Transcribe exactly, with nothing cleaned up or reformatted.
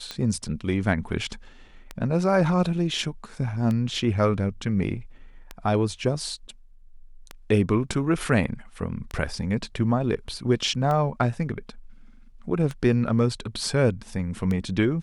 instantly vanquished, and as I heartily shook the hand she held out to me, I was just able to refrain from pressing it to my lips, which, now I think of it, would have been a most absurd thing for me to do,